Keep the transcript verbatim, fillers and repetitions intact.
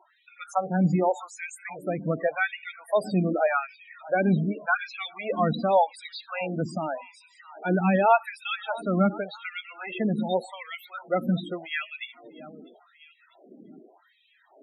Sometimes he also says things like, وَكَذَلِكَ نُفَصِّلُ الْآيَاتِ. That is, we, that is how we ourselves explain the signs. Al-ayat is not just a reference to revelation, it's also a reference to reality.